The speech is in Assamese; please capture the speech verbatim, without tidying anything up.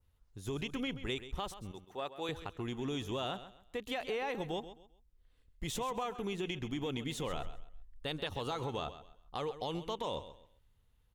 যদি তুমি ব্ৰেকফাষ্ট নোখোৱাকৈ সাঁতুৰিবলৈ যোৱা তেতিয়া এয়াই হ'ব। পিছৰবাৰ তুমি যদি ডুবিব নিবিচৰা তেন্তে সজাগ হ'বা আৰু অন্ততঃ